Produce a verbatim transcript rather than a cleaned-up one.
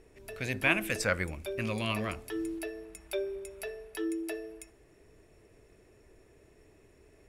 because it benefits everyone in the long run.